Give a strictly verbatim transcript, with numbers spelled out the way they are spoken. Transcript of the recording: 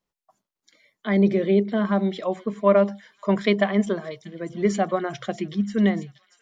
Einige Redner haben mich aufgefordert, konkrete Einzelheiten über die Lissabonner Strategie zu nennen.